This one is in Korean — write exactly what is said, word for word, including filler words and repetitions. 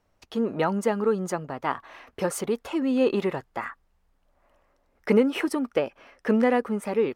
긴 명장으로 인정받아 벼슬이 태위에 이르렀다. 그는 효종 때 금나라 군사를